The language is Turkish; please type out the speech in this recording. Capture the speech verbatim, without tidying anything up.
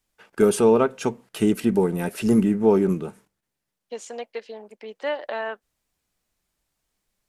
Görsel olarak çok keyifli bir oyun, yani film gibi bir oyundu. Kesinlikle film gibiydi. Ee,